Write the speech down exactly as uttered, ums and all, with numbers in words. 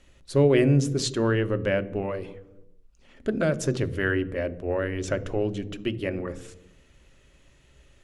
So ends the story of a bad boy. But not such a very bad boy as I told you to begin with.